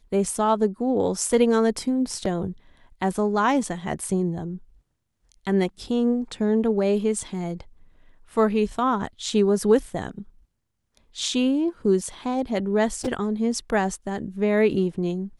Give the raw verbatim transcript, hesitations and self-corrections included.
They saw the ghouls sitting on the tombstone, as Eliza had seen them. And the king turned away his head, for he thought she was with them. She whose head had rested on his breast that very evening,